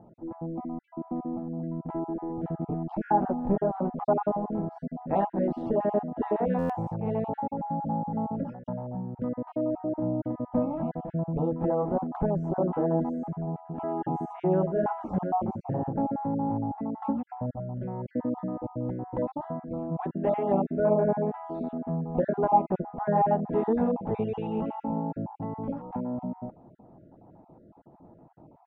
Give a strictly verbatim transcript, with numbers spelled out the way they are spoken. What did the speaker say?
Caterpillar grows and they shed their skin. They build a chrysalis and seal themselves in. When they emerge, they're like a brand new bee.